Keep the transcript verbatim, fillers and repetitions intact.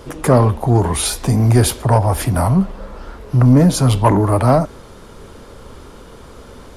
que el curs tingués prova final només es valorarà